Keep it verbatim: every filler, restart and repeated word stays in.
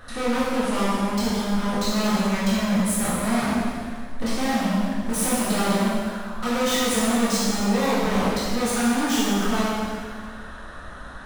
To be wonderful and to know how to love in your parents that way. But Fanny, the second daughter, although she was a relatively low-bred, was unusually clever.